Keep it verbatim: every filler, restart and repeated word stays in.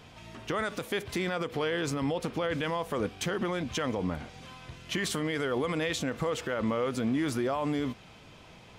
Join up to fifteen other players in the multiplayer demo for the Turbulent Jungle map. Choose from either elimination or post-grab modes and use the all-new